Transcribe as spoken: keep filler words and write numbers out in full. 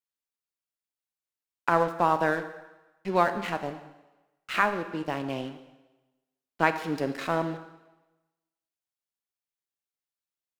Our Father, who art in heaven, hallowed be thy name. Thy kingdom come.